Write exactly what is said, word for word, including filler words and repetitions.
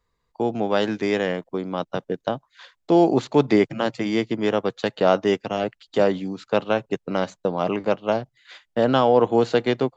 को मोबाइल दे रहे हैं कोई माता पिता, तो उसको देखना चाहिए कि मेरा बच्चा क्या देख रहा है, क्या यूज कर रहा है, कितना इस्तेमाल कर रहा है है ना। और हो सके तो